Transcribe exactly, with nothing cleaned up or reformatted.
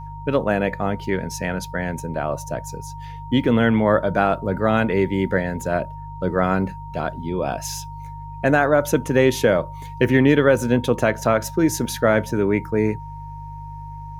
Mid-Atlantic, OnCue, and Sanus brands in Dallas, Texas. You can learn more about Legrand A V brands at legrand dot U S. And that wraps up today's show. If you're new to Residential Tech Talks, please subscribe to the weekly